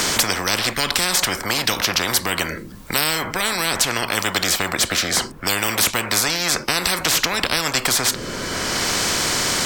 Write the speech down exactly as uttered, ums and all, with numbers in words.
to the Heredity Podcast with me, Doctor James Bergen. Now, brown rats are not everybody's favourite species. They're known to spread disease and have destroyed island ecosystems.